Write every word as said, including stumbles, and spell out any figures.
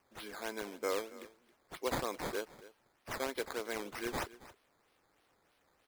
du Annenberg, soixante-sept, cent quatre-vingt-dix